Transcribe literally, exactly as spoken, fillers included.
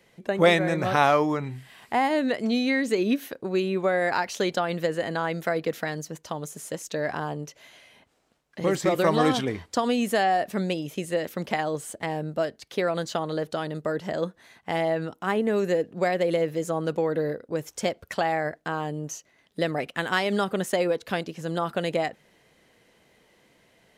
Thank when and much. How and... Um, New Year's Eve, we were actually down visiting. I'm very good friends with Thomas's sister and his Where's he from originally? Tommy's uh, from Meath. He's uh, from Kells, um, but Kieran and Shauna live down in Bird Hill. Um, I know that where they live is on the border with Tip, Clare and Limerick. And I am not going to say which county because I'm not going to get